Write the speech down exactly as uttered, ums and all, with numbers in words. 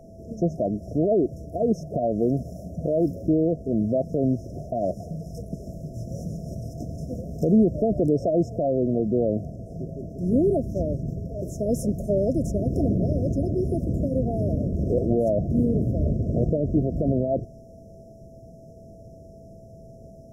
Just a great ice carving right here in Veterans Park. What do you think of this ice carving they're doing? Beautiful. It's nice and cold. It's not going to melt. It'll be here for quite a while. It will. Beautiful. Well, thank you for coming out.